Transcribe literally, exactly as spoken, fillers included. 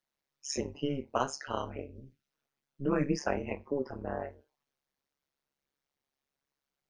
สิ่งที่ปาสคาลเห็น ด้วยวิสัยแห่งผู้ทำนาย